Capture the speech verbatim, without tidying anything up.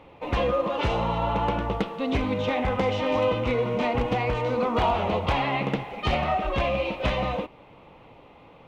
The new generation will give many thanks to the royal bank.